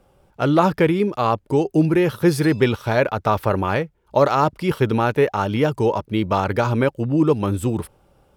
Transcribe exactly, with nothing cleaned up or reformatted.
اللہ کریم آپ کو عمرِ خضر بالخیر عطا فرمائے اور آپ کی خدماتِ عالیہ کو اپنی بارگاہ میں قبول و منظور